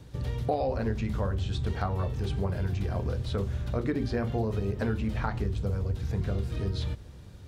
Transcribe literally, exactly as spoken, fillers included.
all energy cards just to power up this one energy outlet. So a good example of an energy package that I like to think of is